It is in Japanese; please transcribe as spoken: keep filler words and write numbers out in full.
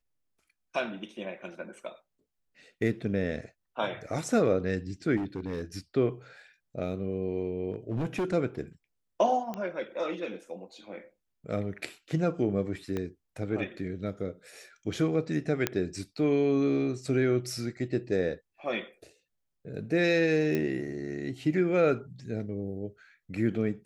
管理できていない感じなんですか？えっとね、はい。朝はね、実を言うとね、ずっと、あのーお餅を食べてる。ああ、はいはい。あ、いいじゃないですか、お餅。はい。あの、き、きな粉をまぶして食べはい。るっていう、なんか、お正月に食べて、ずっとそれを続けてて、はい。で、昼は、あの、牛丼行っ